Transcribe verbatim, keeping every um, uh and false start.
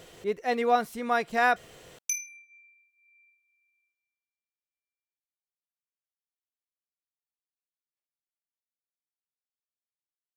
Did anyone see my cap?